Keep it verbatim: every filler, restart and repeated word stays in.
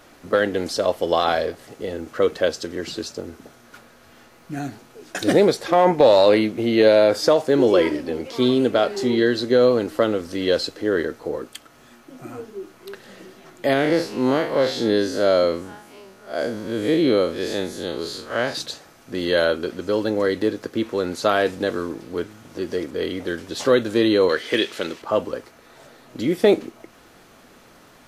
burned himself alive in protest of your system? None. His name was Tom Ball. He, he uh, self-immolated in Keene about two years ago in front of the uh, Superior Court. Uh, and I guess my question is, uh, uh, the video of this incident was suppressed. The, uh, the the building where he did it, the people inside never would, they, they, they either destroyed the video or hid it from the public. Do you think